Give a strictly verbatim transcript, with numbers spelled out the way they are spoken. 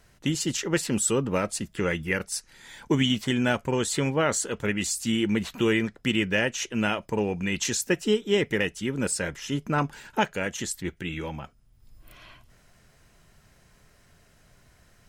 тысяча восемьсот двадцать килогерц. Убедительно просим вас провести мониторинг передач на пробной частоте и оперативно сообщить нам о качестве приема.